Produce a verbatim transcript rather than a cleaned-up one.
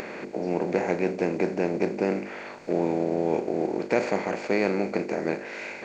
ومربحة جدا جدا جدا وتافهة حرفيا ممكن تعملها.